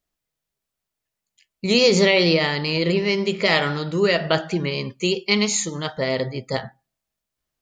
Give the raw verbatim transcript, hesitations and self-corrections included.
Gli israeliani rivendicarono due abbattimenti e nessuna perdita.